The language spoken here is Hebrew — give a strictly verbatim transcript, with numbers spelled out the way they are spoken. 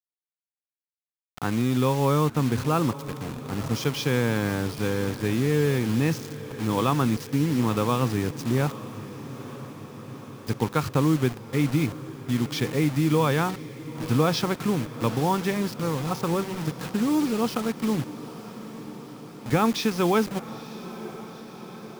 אני לא רואה אותם בכלל מצליחים. אני חושב שזה זה יהיה נס מעולם הניסים אם הדבר הזה יצליח. זה כל כך תלוי ב-איי די. כאילו כש-איי די לא היה, זה לא היה שווה כלום. לברון ג'יימס וראסל ווסטברוק זה כלום, זה לא שווה כלום. גם כשזה ווסטברוק